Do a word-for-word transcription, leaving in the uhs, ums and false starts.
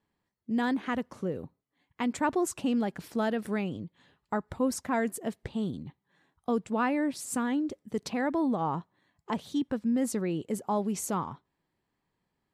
None had a clue, and troubles came like a flood of rain, our postcards of pain. O'Dwyer signed the terrible law, a heap of misery is all we saw.